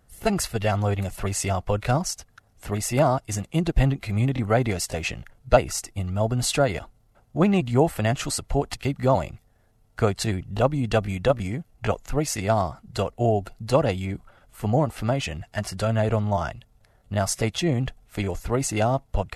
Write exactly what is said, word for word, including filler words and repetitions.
Thanks for downloading a three C R podcast. three C R is an independent community radio station based in Melbourne, Australia. We need your financial support to keep going. Go to w w w dot three c r dot org dot a u for more information and to donate online. Now stay tuned for your three C R podcast.